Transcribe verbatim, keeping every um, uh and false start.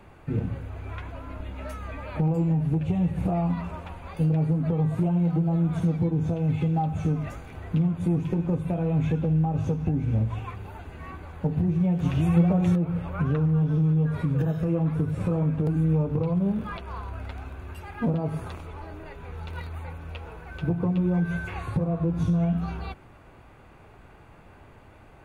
Kolejne zwycięstwa, tym razem to Rosjanie dynamicznie poruszają się naprzód. Niemcy już tylko starają się ten marsz opóźniać. Opóźniać zimnych żołnierzy niemieckich wracających z frontu linii obrony oraz wykonując sporadyczne